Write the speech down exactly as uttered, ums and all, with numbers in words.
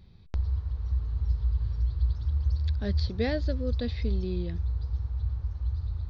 а тебя зовут офелия